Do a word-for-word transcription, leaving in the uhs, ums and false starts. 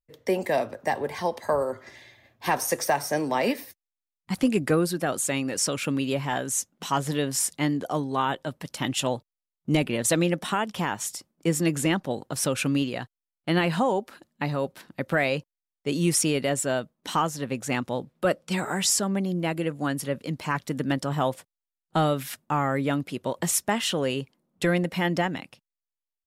think of that would help her have success in life. I think it goes without saying that social media has positives and a lot of potential negatives. I mean, a podcast is an example of social media. And I hope, I hope, I pray that you see it as a positive example. But there are so many negative ones that have impacted the mental health of our young people, especially during the pandemic.